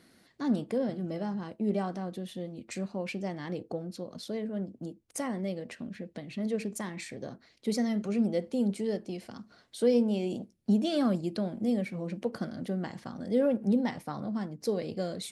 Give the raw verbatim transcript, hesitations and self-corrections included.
那你根本就没办法预料到，就是你之后是在哪里工作，所以说你你在的那个城市本身就是暂时的，就相当于不是你的定居的地方，所以你一定要移动，那个时候是不可能就买房的。就是你买房的话，你作为一个